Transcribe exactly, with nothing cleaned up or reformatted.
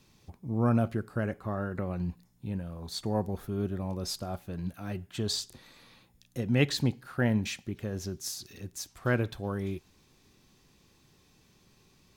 run up your credit card on, you know, storable food and all this stuff. And I just, it makes me cringe because it's, it's predatory.